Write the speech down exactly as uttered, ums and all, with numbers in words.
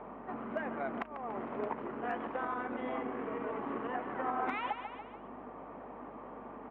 Left arm in, left arm.